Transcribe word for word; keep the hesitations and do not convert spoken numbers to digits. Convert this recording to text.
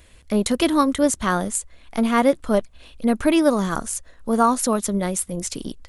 and he took it home to his palace and had it put in a pretty little house with all sorts of nice things to eat.